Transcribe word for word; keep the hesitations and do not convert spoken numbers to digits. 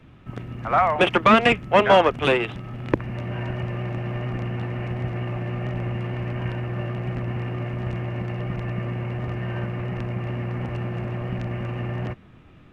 Hello? Mister Bundy, one yeah. moment, please.